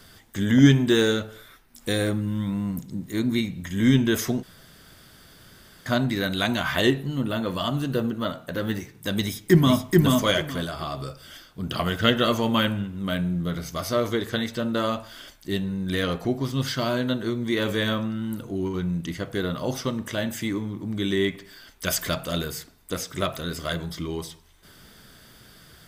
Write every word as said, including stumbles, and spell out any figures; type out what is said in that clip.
glühende, ähm, irgendwie glühende Funken kann, die dann lange halten und lange warm sind, damit man, damit ich, damit ich immer, immer eine Feuerquelle immer. habe. Und damit kann ich dann einfach mein, mein, das Wasser kann ich dann da in leere Kokosnussschalen dann irgendwie erwärmen. Und ich habe ja dann auch schon Kleinvieh um, umgelegt. Das klappt alles. Das klappt alles reibungslos.